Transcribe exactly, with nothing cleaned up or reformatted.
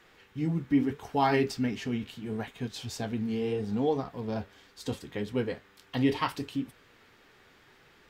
you would be required to make sure you keep your records for seven years and all that other stuff that goes with it. And you'd have to keep